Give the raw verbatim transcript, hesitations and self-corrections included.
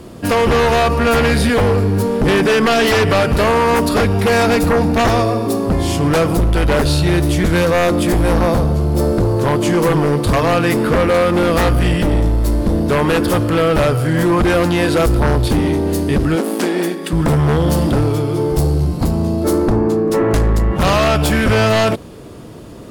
T'en auras plein les yeux et des maillets battants entre cœur et compas. Sous la voûte d'acier tu verras, tu verras, quand tu remonteras les colonnes ravies, d'en mettre plein la vue aux derniers apprentis et bluffer tout le monde. Ah, tu verras.